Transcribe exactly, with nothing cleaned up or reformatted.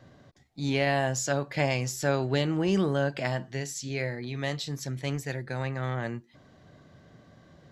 Yes, okay. So when we look at this year, you mentioned some things that are going on